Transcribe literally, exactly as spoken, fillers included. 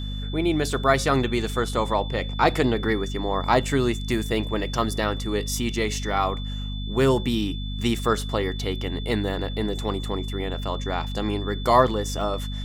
We need Mister Bryce Young to be the first overall pick. I couldn't agree with you more. I truly do think when it comes down to it, C J Stroud will be the first player taken in the in the twenty twenty-three N F L draft. I mean, regardless of